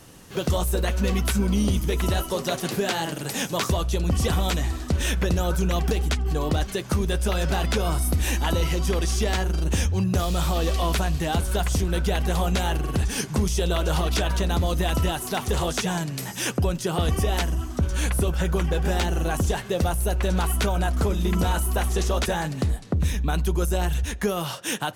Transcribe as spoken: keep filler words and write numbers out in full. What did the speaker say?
به قاصدک نمیتونید بگید از قدرت بر ما خاکمون جهانه، به نادونا بگید نوبت کودتای برگاست علیه جور شر. اون نامه های آونده از رفشون گرده ها نر، گوش لاله ها کر که نماده از دست رفته هاشن قنچه های در صبح گل ببر. از شهد وسط مستانت کلی مست از چشاتن. من تو گذرگاه